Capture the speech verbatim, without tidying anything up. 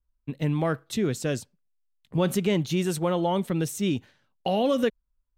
In Mark two, it says, once again, Jesus went along from the sea. All of the